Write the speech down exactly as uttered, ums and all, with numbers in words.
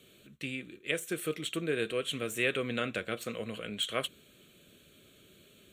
die erste Viertelstunde der Deutschen war sehr dominant. Da gab es dann auch noch einen Strafstoß